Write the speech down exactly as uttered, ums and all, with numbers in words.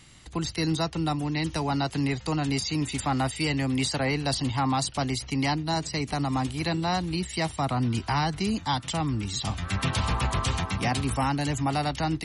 Polisy telonjato namonenta ao anatin'ny herintaona nisy fifanafihana eo amin'ny Israel sy ny Hamas Palestiniana tsy ahitana mangirana ny fiafaran'ny ady hatramin'izao. Iary livanana avy malalatra